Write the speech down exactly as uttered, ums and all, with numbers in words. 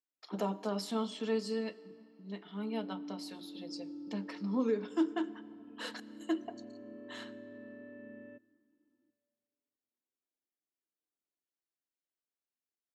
Adaptasyon süreci ne hangi adaptasyon süreci? Bir dakika, ne oluyor?